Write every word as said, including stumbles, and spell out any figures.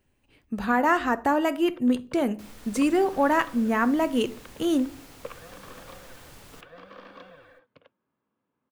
ᱵᱷᱟᱲᱟ ᱦᱟᱛᱟᱣ ᱞᱟᱹᱜᱤᱫ ᱢᱤᱫᱴᱟᱝ ᱡᱤᱨᱟᱹᱣ ᱚᱲᱟᱜ ᱧᱟᱢ ᱞᱟᱹᱜᱤᱫ ᱤᱧ